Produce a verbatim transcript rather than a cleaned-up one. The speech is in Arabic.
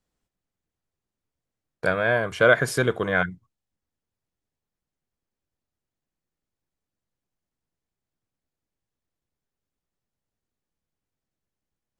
تمام، شارع السيليكون يعني.